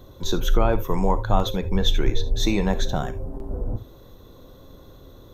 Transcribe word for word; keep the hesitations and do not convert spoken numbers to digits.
Subscribe for more cosmic mysteries. See you next time.